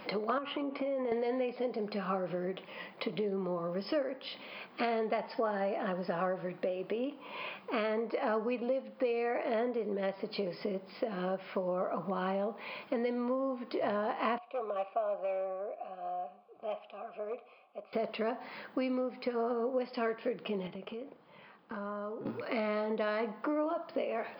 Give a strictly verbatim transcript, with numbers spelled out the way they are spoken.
to Washington, and then they sent him to Harvard to do more research. And that's why I was a Harvard baby. And uh, we lived there and in Massachusetts uh, for a while, and then moved uh, after my father uh, left Harvard, et cetera. We moved to West Hartford, Connecticut. Uh, and I grew up there.